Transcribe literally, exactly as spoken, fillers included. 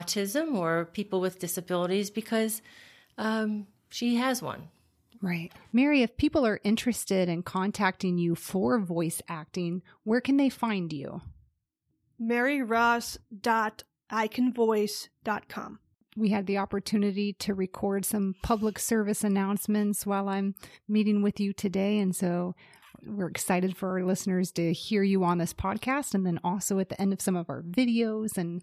autism or people with disabilities because um, she has one. Right. Mary, if people are interested in contacting you for voice acting, where can they find you? mary ross dot i can voice dot com. We had the opportunity to record some public service announcements while I'm meeting with you today. And so we're excited for our listeners to hear you on this podcast and then also at the end of some of our videos and